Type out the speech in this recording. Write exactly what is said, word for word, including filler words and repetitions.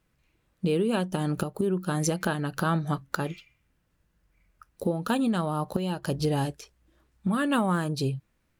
reero yatandika kwirukanzya akaana kamuha kukarya. Kwonka nyina wako yakagira ati: mwana wangye